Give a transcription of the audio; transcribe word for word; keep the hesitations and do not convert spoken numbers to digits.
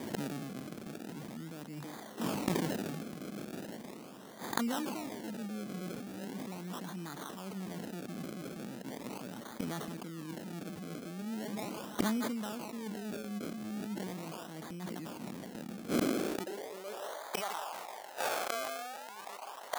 Ansonsten nach Hause dann zum Beispiel nach